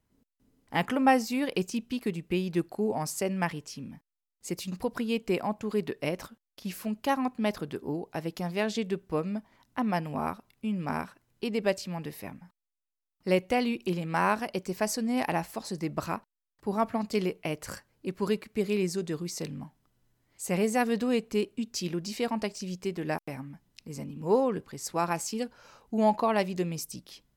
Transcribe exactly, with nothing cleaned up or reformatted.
Un clos masure est typique du pays de Caux en Seine-Maritime. C'est une propriété entourée de hêtres qui font quarante mètres de haut avec un verger de pommes, un manoir, une mare et des bâtiments de ferme. Les talus et les mares étaient façonnés à la force des bras pour implanter les hêtres et pour récupérer les eaux de ruissellement. Ces réserves d'eau étaient utiles aux différentes activités de la ferme, les animaux, le pressoir à cidre ou encore la vie domestique.